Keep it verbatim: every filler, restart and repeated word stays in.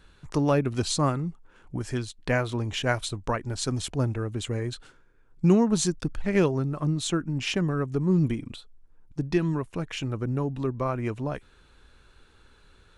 The light of the sun, with his dazzling shafts of brightness and the splendor of his rays, nor was it the pale and uncertain shimmer of the moonbeams, the dim reflection of a nobler body of light.